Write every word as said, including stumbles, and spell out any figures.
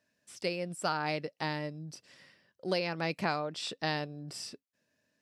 stay inside and lay on my couch and